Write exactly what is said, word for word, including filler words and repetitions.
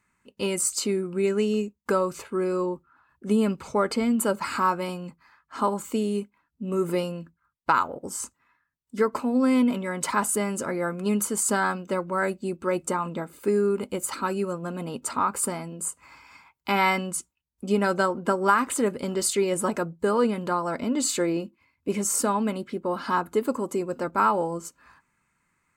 is to really go through the importance of having healthy, moving bowels. Your colon and your intestines are your immune system. They're where you break down your food. It's how you eliminate toxins. And, you know, the, the laxative industry is like a billion dollar industry because so many people have difficulty with their bowels.